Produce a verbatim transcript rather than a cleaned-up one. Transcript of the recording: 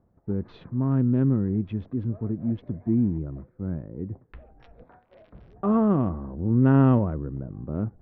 But my memory just isn't what it used to be, I'm afraid. Ah, well now I remember.